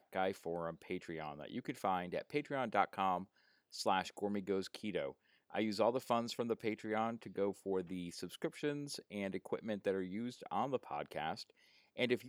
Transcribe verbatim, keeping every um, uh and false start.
Guy Forum Patreon that you could find at patreon.com slash Gormy Goes Keto. I use all the funds from the Patreon to go for the subscriptions and equipment that are used on the podcast. And if